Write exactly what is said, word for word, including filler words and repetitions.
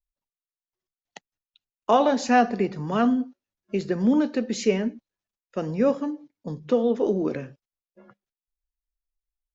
Alle saterdeitemoarnen is de mûne te besjen fan njoggen oant tolve oere.